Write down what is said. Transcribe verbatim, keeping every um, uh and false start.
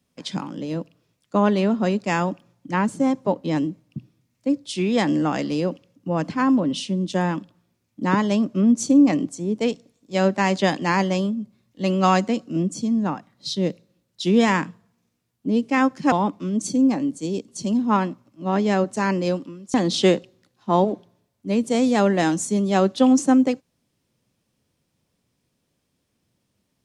藏了。過了許久，那些僕人的主人來了，和他們算賬。那領五千銀子的又帶着那領另外的五千來說：主啊，你交給我五千銀子，請看，我又賺了五千。人說：好，你這又良善又忠心的